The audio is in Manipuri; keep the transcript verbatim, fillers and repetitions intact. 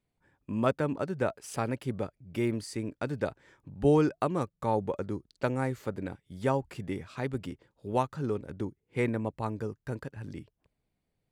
ꯃꯇꯝ ꯑꯗꯨꯗ ꯁꯥꯟꯅꯈꯤꯕ ꯒꯦꯝꯁꯤꯡ ꯑꯗꯨꯗ ꯕꯣꯜ ꯑꯃ ꯀꯥꯎꯕ ꯑꯗꯨ ꯇꯉꯥꯏꯐꯗꯅ ꯌꯥꯎꯈꯤꯗꯦ ꯍꯥꯏꯕꯒꯤ ꯋꯥꯈꯜꯂꯣꯟ ꯑꯗꯨ ꯍꯦꯟꯅ ꯃꯄꯥꯡꯒꯜ ꯀꯟꯈꯠꯍꯜꯂꯤ꯫